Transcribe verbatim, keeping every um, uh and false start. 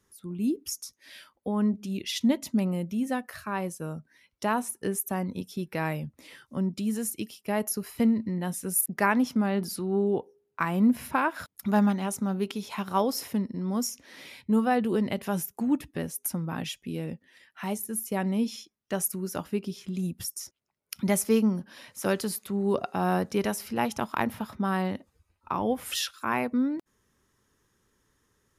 du liebst. Und die Schnittmenge dieser Kreise, das ist dein Ikigai. Und dieses Ikigai zu finden, das ist gar nicht mal so einfach, weil man erstmal wirklich herausfinden muss, nur weil du in etwas gut bist zum Beispiel, heißt es ja nicht, dass du es auch wirklich liebst. Deswegen solltest du äh, dir das vielleicht auch einfach mal aufschreiben.